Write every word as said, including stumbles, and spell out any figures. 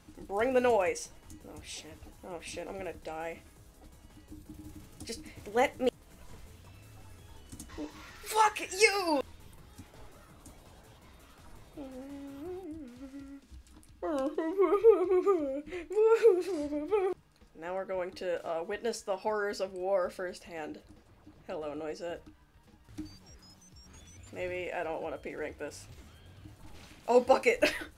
Bring the noise. Oh shit. Oh shit, I'm gonna die. Just let me- Fuck you! Now we're going to uh, witness the horrors of war firsthand. Hello, Noisette. Maybe I don't want to P-rank this. Oh, bucket!